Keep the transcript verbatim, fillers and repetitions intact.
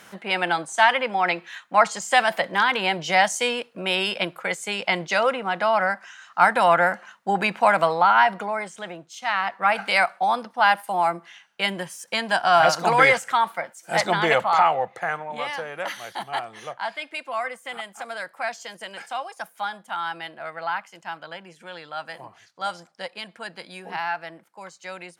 p m and on Saturday morning, March the seventh at nine a m, Jesse, me, and Chrissy, and Jody, my daughter, our daughter, will be part of a live Glorious Living chat right there on the platform in the in the uh, Glorious be, Conference. That's going to be a power panel, yeah. I'll tell you that much. Man, I think people are already sending some of their questions, and it's always a fun time and a relaxing time. The ladies really love it, oh, love the input that you have, and of course, Jody's